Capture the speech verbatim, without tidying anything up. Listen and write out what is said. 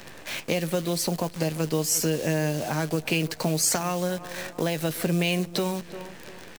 Erva doce, um copo de erva doce, uh, água quente com sal, leva fermento.